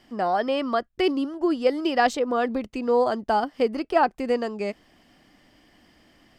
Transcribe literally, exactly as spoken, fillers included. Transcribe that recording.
ನಾನೇ ಮತ್ತೆ ನಿಮ್ಗೂ ಎಲ್ಲ್ ನಿರಾಶೆ ಮಾಡ್ಬಿಡ್ತೀನೋ ಅಂತ ಹೆದ್ರಿಕೆ ಆಗ್ತಿದೆ ನಂಗೆ.